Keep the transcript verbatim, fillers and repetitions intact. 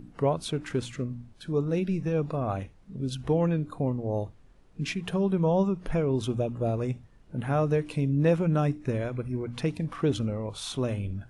brought Sir Tristram to a lady thereby, who was born in Cornwall, and she told him all the perils of that valley, and how there came never knight there but he were taken prisoner or slain.